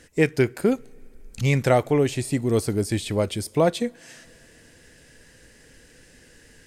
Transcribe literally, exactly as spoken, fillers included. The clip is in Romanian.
et cetera. Intră acolo și sigur o să găsești ceva ce-ți place.